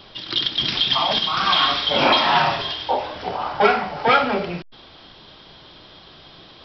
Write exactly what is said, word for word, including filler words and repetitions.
Oh my God. When, when have you